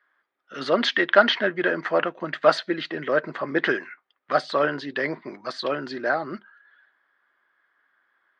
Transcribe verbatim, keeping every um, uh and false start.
Sonst steht ganz schnell wieder im Vordergrund, was will ich den Leuten vermitteln? Was sollen sie denken? Was sollen sie lernen?